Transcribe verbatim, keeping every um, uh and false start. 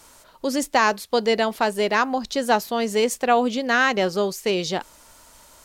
Os estados poderão fazer amortizações extraordinárias, ou seja,